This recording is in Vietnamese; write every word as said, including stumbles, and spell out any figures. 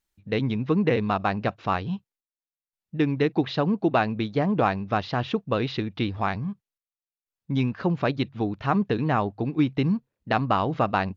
để những vấn đề mà bạn gặp phải. Đừng để cuộc sống của bạn bị gián đoạn và sa sút bởi sự trì hoãn. Nhưng không phải dịch vụ thám tử nào cũng uy tín, đảm bảo và bạn